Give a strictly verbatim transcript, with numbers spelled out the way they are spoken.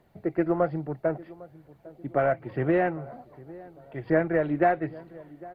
que es lo más importante, y para que se vean, que sean realidades